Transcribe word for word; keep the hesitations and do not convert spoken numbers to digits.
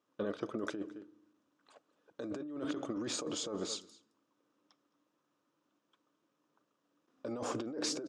and then click on OK. And then you want to click on restart the service. And now for the next step,